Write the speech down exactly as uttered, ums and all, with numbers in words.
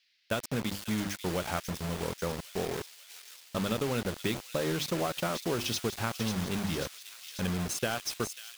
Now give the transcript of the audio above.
That's going to be huge for what happens in the world going forward. Um, another one of the big players to watch out for is just what's happening in India. And I mean, the stats for